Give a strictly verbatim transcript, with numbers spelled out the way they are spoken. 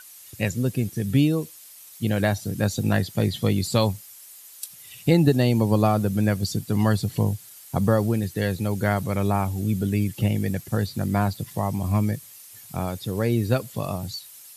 that's looking to build, you know, that's a, that's a nice place for you. So in the name of Allah, the Beneficent, the Merciful, I bear witness there is no God but Allah, who we believe came in the person of Master Prophet Muhammad uh, to raise up for us